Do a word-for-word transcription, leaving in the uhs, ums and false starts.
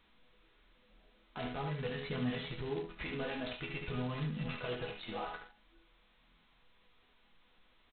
Aipamen berezia merezi du filmaren azpitituluen euskal bertsioak.